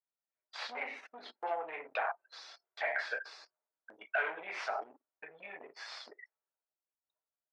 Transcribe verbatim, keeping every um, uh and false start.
Smith was born in Dallas, Texas, and the only son of Eunice Smith.